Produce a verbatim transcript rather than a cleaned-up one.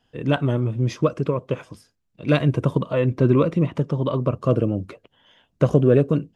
لا، ما ما- مش وقت تقعد تحفظ. لا، انت تاخد انت دلوقتي محتاج تاخد اكبر قدر ممكن. تاخد وليكن